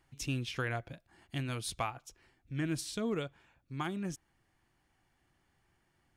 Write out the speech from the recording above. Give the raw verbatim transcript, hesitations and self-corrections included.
eighteen straight up in those spots. Minnesota minus